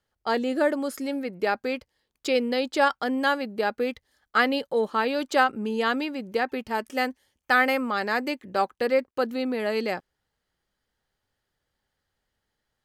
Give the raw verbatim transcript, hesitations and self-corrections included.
अलीगढ मुस्लीम विद्यापीठ, चेन्नईच्या अन्ना विद्यापीठ आनी ओहायोच्या मियामी विद्यापीठांतल्यान ताणें मानादीक डॉक्टरेट पदवी मेळयल्या.